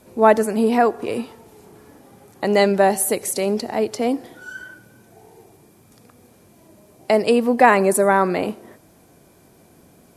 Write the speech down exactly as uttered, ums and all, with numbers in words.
Why doesn't he help you? And then verse sixteen to eighteen. An evil gang is around me.